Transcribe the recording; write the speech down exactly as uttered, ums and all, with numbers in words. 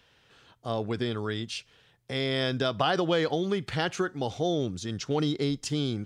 uh, within reach. And uh, by the way, only Patrick Mahomes in twenty eighteen